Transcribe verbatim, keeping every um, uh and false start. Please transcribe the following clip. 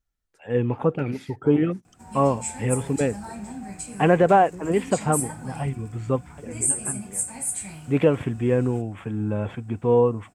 آه، مقاطع موسيقيه. اه هي رسومات. انا ده بقى انا نفسي افهمه. لا ايوه بالظبط، يعني ده فن يعني. دي كان في البيانو وفي ال- في الجيتار